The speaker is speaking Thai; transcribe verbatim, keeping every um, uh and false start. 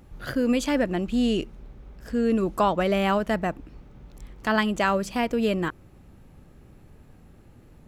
คือไม่ใช่แบบนั้นพี่คือหนูกรอกไว้แล้วแต่แบบกำลังจะเอาแช่ตู้เย็นอะ